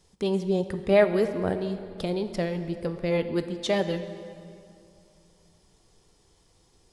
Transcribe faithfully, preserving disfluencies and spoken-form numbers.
Things being compared with money can in turn be compared with each other.